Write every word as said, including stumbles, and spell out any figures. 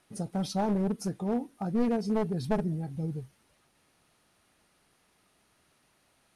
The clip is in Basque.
Heriotza-tasa neurtzeko adierazle desberdinak daude.